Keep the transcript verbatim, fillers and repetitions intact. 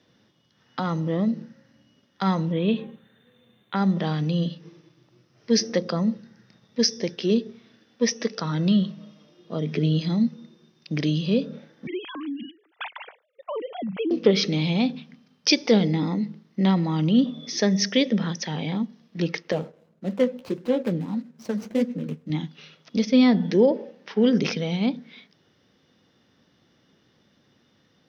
ఆమ్రం, ఆమ్రే, ఆమ్రాని. పుస్తకం, పుస్తకే, పుస్తకాని. और गृहम, गृहे. प्रश्न है चित्राणां नामानि संस्कृत भाषायां लिखत. मतलब चित्र का नाम संस्कृत में लिखना है. जैसे यहाँ दो फूल दिख रहे हैं,